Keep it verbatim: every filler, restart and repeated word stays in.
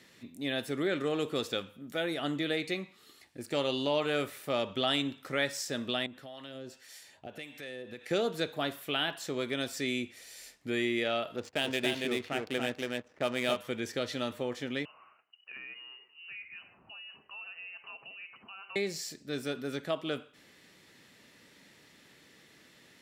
You know, it's a real roller coaster, very undulating. It's got a lot of uh, blind crests and blind corners. I think the, the curbs are quite flat, so we're going to see the uh, the standard, the standard issue track, track limit, limit coming up for discussion, unfortunately. There's a, there's a couple of